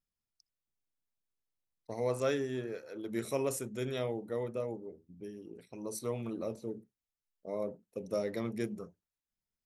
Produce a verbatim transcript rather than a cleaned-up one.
فهو زي اللي بيخلص الدنيا والجو ده وبيخلص لهم القتل و- اه طب ده جامد جدا.